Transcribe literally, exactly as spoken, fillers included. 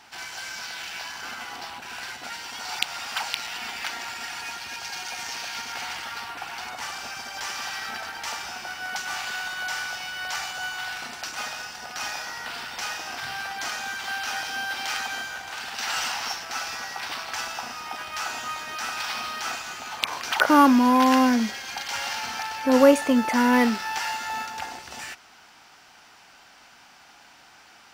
Come on. You're wasting time.